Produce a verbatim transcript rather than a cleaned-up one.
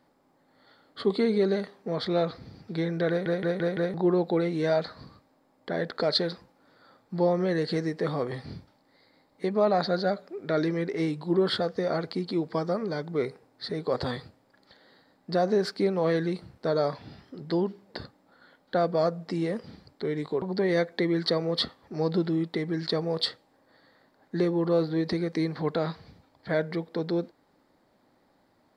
শুকিয়ে গেলে মশলার গ্রাইন্ডারে গুঁড়ো করে এয়ার টাইট কাচের বয়ামে রেখে দিতে হবে। এবার আসা যাক ডালিমের এই গুঁড়োর সাথে আর কি কি উপাদান লাগবে সেই কথায়। যাদের স্কিন অয়েলি তারা দুধটা বাদ দিয়ে তৈরি করব। দই এক টেবিল চামচ, মধু দুই টেবিল চামচ, লেবুর রস দুই থেকে তিন ফোঁটা, ফ্যাটযুক্ত দুধ